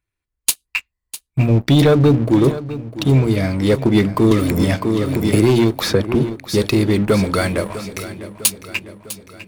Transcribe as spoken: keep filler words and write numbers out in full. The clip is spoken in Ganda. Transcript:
Mu mupiira gw'eggulo ttiimu yange yakubye ggoolo nnya era ey'okusatu yateebeddwa muganda wange.